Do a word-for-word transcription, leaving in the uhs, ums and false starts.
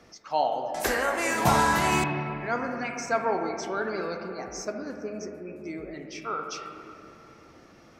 It's called Tell Me Why. And over the next several weeks, we're going to be looking at some of the things that we do in church